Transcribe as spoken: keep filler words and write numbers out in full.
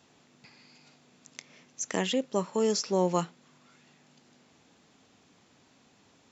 скажи плохое слово